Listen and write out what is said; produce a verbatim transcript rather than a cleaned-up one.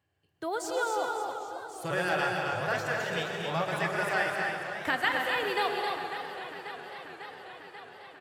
どうしよう。それなら私たちにお任せください。風見整理の